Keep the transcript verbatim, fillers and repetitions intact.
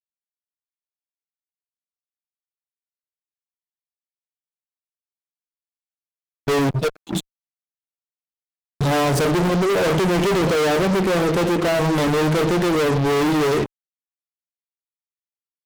हाँ सब कुछ मतलब ऑटोमेटेड होता है। याद है तो क्या होता है, जो काम हम मैनुअल करते थे वो वही है।